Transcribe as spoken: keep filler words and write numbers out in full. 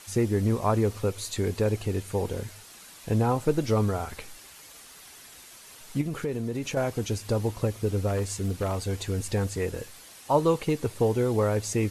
Save your new audio clips to a dedicated folder. And now for the drum rack. You can create a MIDI track or just double-click the device in the browser to instantiate it. I'll locate the folder where I've saved